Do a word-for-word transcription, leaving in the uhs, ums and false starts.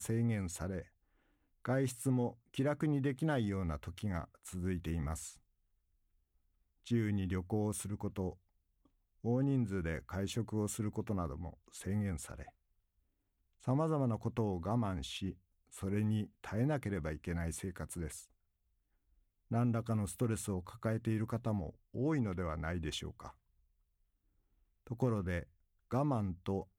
制限され、外出も気楽にできないような時が続いています。自由に旅行をすること、大人数で会食をすることなども制限され、さまざまなことを我慢し、それに耐えなければいけない生活です。何らかのストレスを抱えている方も多いのではないでしょうか。ところで、我慢と